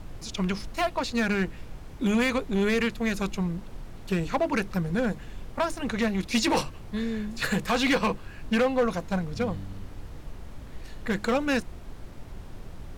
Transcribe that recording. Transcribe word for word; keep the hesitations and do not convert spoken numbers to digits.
점점 후퇴할 것이냐를 의회, 의회를 통해서 좀 이렇게 협업을 했다면은 프랑스는 그게 아니고 뒤집어! 음. 다 죽여! 이런 걸로 갔다는 거죠. 음. 그, 그런 면에서